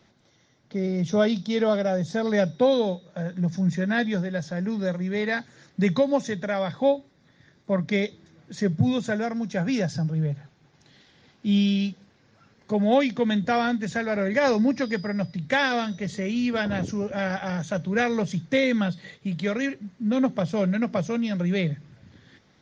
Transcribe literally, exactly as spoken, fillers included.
que yo ahí quiero agradecerle a todos los funcionarios de la salud de Rivera de cómo se trabajó, porque se pudo salvar muchas vidas en Rivera. Y como hoy comentaba antes Álvaro Delgado, muchos que pronosticaban que se iban a, su, a, a saturar los sistemas y que horrible, no nos pasó, no nos pasó ni en Rivera.